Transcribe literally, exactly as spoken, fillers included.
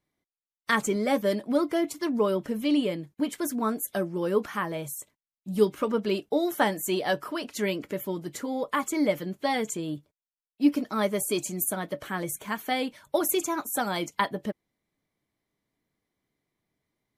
At eleven, we'll go to the Royal Pavilion, which was once a royal palace. You'll probably all fancy a quick drink before the tour at eleven thirty. You can either sit inside the Palace Cafe or sit outside at the